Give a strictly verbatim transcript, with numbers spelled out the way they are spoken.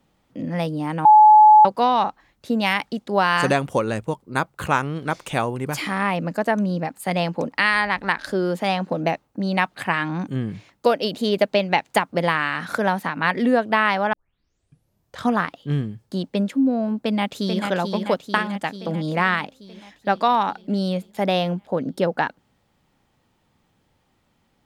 อะไรเงี้ยเนาะแล้วก็ทีเนี้ยอีตัวแสดงผลอะไรพวกนับครั้งนับแคลนี่ป่ะใช่มันก็จะมีแบบแสดงผลอ่าหลักๆคือแสดงผลแบบมีนับครั้งกดอีกทีจะเป็นแบบจับเวลาคือเราสามารถเลือกได้ว่าเราเท่าไหร่กี่เป็นชั่วโมงเป็นนาทีคือเราก็กดตั้งจากตรงนี้ได้แล้วก็มีแสดงผลเกี่ยวกับ